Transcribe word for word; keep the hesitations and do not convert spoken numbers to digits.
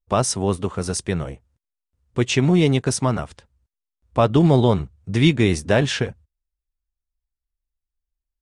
пас воздуха за спиной. «Почему я не космонавт?» — подумал он, двигаясь дальше,